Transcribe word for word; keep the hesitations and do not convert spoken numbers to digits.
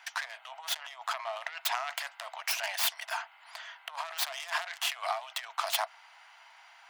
북한의 노보슬리우카 마을을 장악했다고 주장했습니다. 또 하루 사이에 하르키우 아우디우카 자